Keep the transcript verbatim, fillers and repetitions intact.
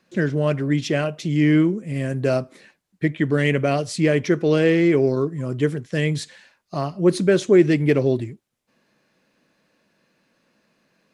listeners wanted to reach out to you and uh, pick your brain about C I triple A or, you know, different things, uh, what's the best way they can get a hold of you?